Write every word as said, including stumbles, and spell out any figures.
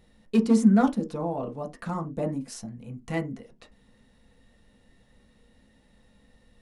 It is not at all what Count Bennigsen intended.